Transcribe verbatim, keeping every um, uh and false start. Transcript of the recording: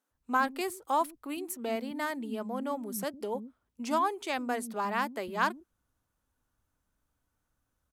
માર્કેસ of ક્વીન્સબેરીના નિયમોનો મુસદ્દો John chambers દ્વારા તૈયાર